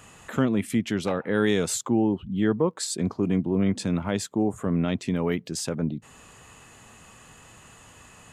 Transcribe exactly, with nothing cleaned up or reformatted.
currently features our area school yearbooks, including Bloomington High School from nineteen oh eight to seventy.